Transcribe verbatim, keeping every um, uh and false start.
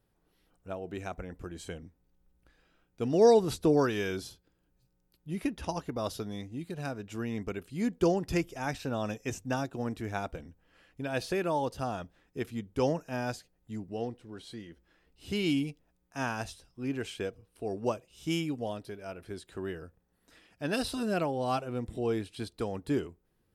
That will be happening pretty soon. The moral of the story is you can talk about something, you can have a dream, but if you don't take action on it, it's not going to happen. You know, I say it all the time. If you don't ask, you won't receive. He asked leadership for what he wanted out of his career. And that's something that a lot of employees just don't do.